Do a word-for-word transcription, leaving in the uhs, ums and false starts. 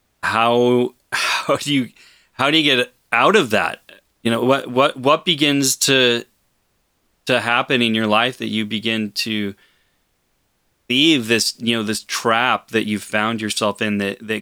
how how do you how do you get out of that? You know, what what what begins to to happen in your life that you begin to leave this, you know, this trap that you've found yourself in that that